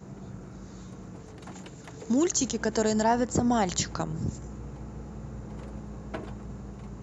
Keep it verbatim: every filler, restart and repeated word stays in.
мультики которые нравятся мальчикам